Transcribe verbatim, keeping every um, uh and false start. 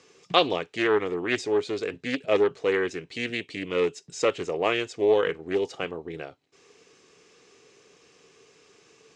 Unlock gear and other resources, and beat other players in PvP modes such as Alliance War and Real-Time Arena.